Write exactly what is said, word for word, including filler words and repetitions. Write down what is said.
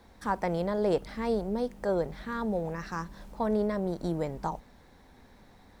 ค่ะแต่นี้นะเลทให้ไม่เกินห้าโมงนะคะเพราะนี้นะมีอีเวนต์ต่อ